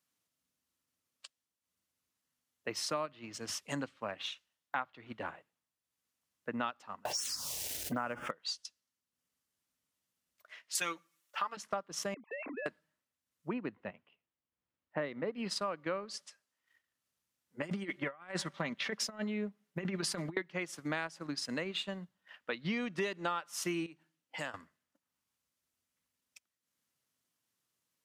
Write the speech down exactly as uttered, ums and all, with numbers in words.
They saw Jesus in the flesh after he died, but not Thomas, not at first. So Thomas thought the same thing that we would think. Hey, maybe you saw a ghost. Maybe your eyes were playing tricks on you. Maybe it was some weird case of mass hallucination, but you did not see him.